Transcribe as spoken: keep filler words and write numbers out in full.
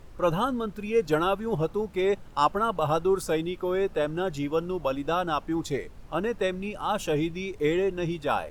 પ્રધાનમંત્રીએ જણાવ્યું હતું કે આપણા બહાદુર સૈનિકોએ તેમના જીવનનું બલિદાન આપ્યું છે અને તેમની આ શહીદી એળે નહીં જાય.